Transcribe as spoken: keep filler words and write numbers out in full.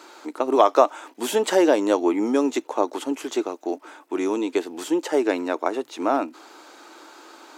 그리고 아까 무슨 차이가 있냐고, 임명직하고 선출직하고 우리 의원님께서 무슨 차이가 있냐고 하셨지만